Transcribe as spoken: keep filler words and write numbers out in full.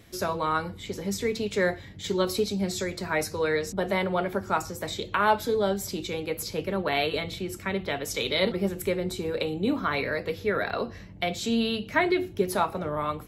so long. She's a history teacher. She loves teaching history to high schoolers, but then one of her classes that she absolutely loves teaching gets taken away, and she's kind of devastated because it's given to a new hire, the hero, and she kind of gets off on the wrong